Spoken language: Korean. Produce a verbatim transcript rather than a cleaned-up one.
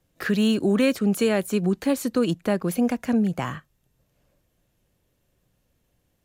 그리 오래 존재하지 못할 수도 있다고 생각합니다.